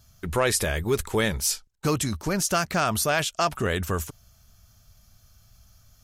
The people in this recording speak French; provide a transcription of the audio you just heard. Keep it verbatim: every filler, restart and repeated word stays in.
The price tag with Quince. Go to quince dot com slash upgrade for free.